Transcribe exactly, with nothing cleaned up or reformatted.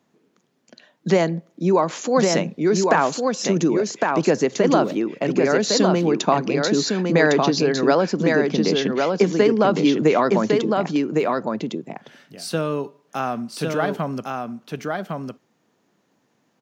then you are forcing your spouse forcing to do your spouse it. Because if they love you, and we are assuming we're talking to marriages that are in a relatively good condition, if they love you, they are going to do that. If they love you, they are going to do that. So um, to drive home the um, to drive home the